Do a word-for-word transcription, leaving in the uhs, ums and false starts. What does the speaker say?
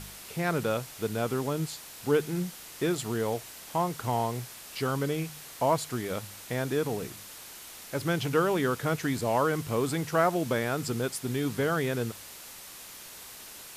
Canada, the Netherlands, Britain, Israel, Hong Kong, Germany, Austria, and Italy. As mentioned earlier, countries are imposing travel bans amidst the new variant in